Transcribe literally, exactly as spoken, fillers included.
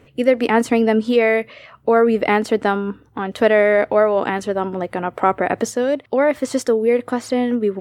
either be answering them here, or we've answered them on Twitter, or we'll answer them like on a proper episode. Or if it's just a weird question, we